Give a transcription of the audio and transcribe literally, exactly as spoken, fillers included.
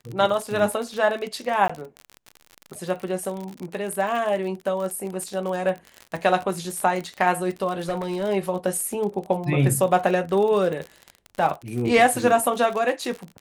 na nossa geração isso já era mitigado. Você já podia ser um empresário, então assim, você já não era aquela coisa de sair de casa oito horas da manhã e volta às cinco como uma Sim. pessoa batalhadora. Tal. Justo, e essa geração de agora é tipo,